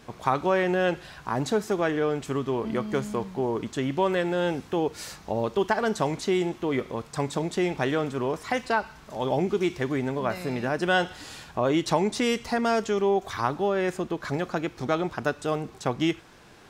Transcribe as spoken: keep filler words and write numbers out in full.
과거에는 안철수 관련 주로도 음. 엮였었고 있죠. 이번에는 또, 어, 또 다른 정치인 또 정, 정치인 관련주로 살짝 언급이 되고 있는 것 같습니다. 네. 하지만 어, 이 정치 테마주로 과거에서도 강력하게 부각은 받았던 적이